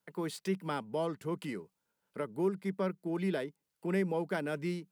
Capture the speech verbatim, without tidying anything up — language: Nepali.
को स्टिकमा बल ठोकियो र गोलकिपर कोलीलाई कुनै मौका नदिई